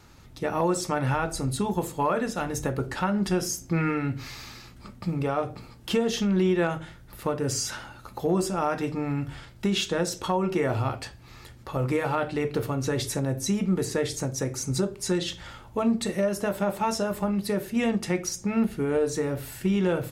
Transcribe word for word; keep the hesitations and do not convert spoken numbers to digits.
Geh aus, mein Herz, und suche Freude ist eines der bekanntesten ja, Kirchenlieder vor des großartigen Dichters Paul Gerhardt. Paul Gerhardt lebte von sechzehnhundertsieben bis sechzehnhundertsechsundsiebzig und er ist der Verfasser von sehr vielen Texten für sehr viele